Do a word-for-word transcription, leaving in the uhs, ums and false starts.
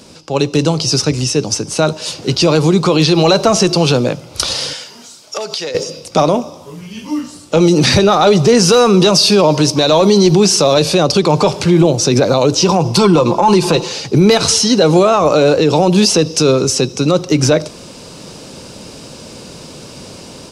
pour les pédants qui se seraient glissés dans cette salle et qui auraient voulu corriger mon latin, sait-on jamais. Ok. Pardon ? Omni... Non, ah oui, des hommes, bien sûr, en plus. Mais alors, omnibus, ça aurait fait un truc encore plus long, c'est exact. Alors, le tyran de l'homme, en effet. Merci d'avoir euh, rendu cette, euh, cette note exacte.